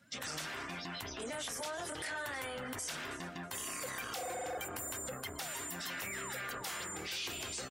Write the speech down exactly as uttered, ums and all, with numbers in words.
You're just one of a kind.